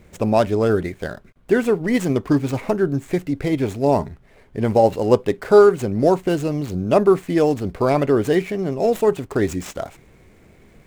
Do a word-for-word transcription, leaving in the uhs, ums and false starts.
the modularity theorem. There's a reason the proof is one hundred fifty pages long. It involves elliptic curves and morphisms and number fields and parameterization and all sorts of crazy stuff.